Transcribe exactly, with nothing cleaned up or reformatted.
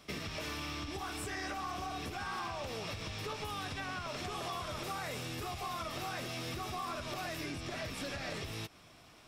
What's it all about? Come on now, come on and play, come on and play, come on and play these games today.